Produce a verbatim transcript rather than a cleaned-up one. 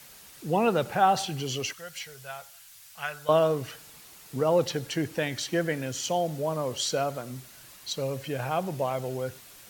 One of the passages of Scripture that I love relative to Thanksgiving is Psalm one oh seven. So if you have a Bible with